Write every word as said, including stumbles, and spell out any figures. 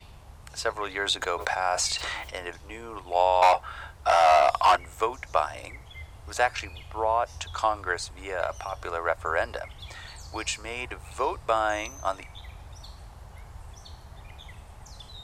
several years ago passed a new law uh, on vote buying. It was actually brought to Congress via a popular referendum, which made vote buying on the